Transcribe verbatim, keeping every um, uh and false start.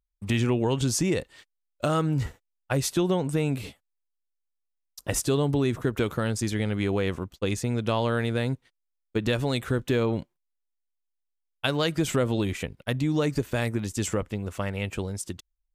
digital world should see it. Um, I still don't think, I still don't believe cryptocurrencies are going to be a way of replacing the dollar or anything, but definitely crypto. I like this revolution. I do like the fact that it's disrupting the financial institution.